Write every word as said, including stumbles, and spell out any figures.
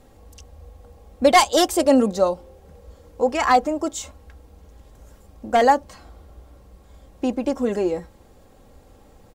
बेटा एक सेकेंड रुक जाओ। ओके आई थिंक कुछ गलत पीपीटी खुल गई है।